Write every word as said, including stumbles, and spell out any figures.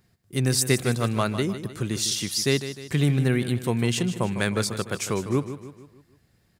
In a statement on Monday, the police chief said preliminary information from members of the patrol group